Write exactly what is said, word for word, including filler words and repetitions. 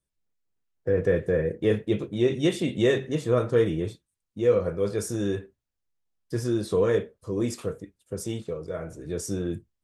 对对对，也也不也也许也也许算推理，也许也有很多就是就是所谓 police proce- procedure 这样子，就是